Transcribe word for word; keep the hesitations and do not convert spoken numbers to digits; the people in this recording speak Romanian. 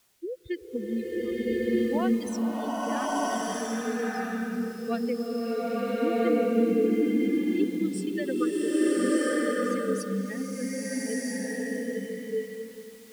Nu cred că bunicul poate să fie chiar poate că multe momente ei consideră mai puțin să se descurcească în